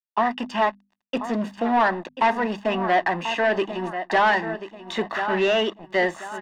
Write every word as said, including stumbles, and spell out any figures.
architect, it's informed everything that I'm sure that you've done to create this